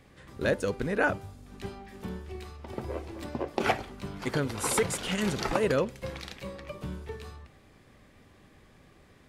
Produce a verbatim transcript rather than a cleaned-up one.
Let's open it up. It comes with six cans of Play-Doh,